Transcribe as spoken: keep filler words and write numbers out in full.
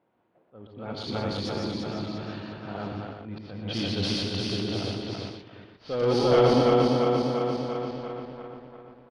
Those last nights, um, Jesus. So, um,